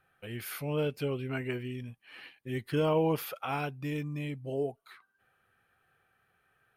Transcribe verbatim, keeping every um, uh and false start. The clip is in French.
et fondateur du magazine est Klaus Adenebroek.